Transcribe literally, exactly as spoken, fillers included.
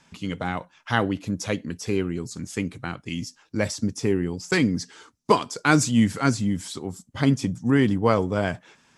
thinking about how we can take materials and think about these less material things. But as you've as you've sort of painted really well there,